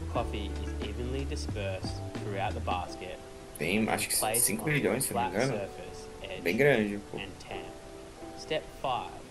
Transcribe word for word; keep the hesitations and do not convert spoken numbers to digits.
Coffee is evenly dispersed throughout the basket. Tem, acho que cinco milhões, se não me engano. Bem grande, pô. Step five.